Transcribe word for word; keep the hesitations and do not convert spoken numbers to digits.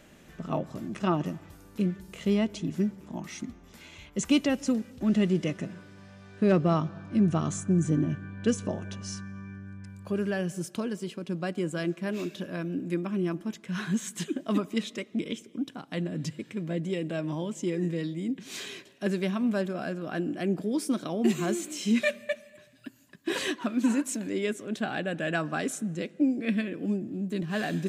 brauchen, gerade in kreativen Branchen. Es geht dazu unter die Decke. Hörbar im wahrsten Sinne des Wortes. Cordula, das ist toll, dass ich heute bei dir sein kann und ähm, wir machen ja einen Podcast, aber wir stecken echt unter einer Decke bei dir in deinem Haus hier in Berlin. Also wir haben, weil du also einen, einen großen Raum hast hier, sitzen wir jetzt unter einer deiner weißen Decken, um den Hall ein